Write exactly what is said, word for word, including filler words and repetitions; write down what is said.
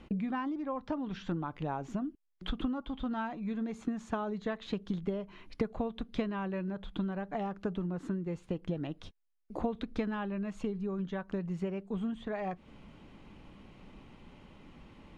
Güvenli bir ortam oluşturmak lazım. Tutuna tutuna yürümesini sağlayacak şekilde işte koltuk kenarlarına tutunarak ayakta durmasını desteklemek. Koltuk kenarlarına sevdiği oyuncakları dizerek uzun süre ayak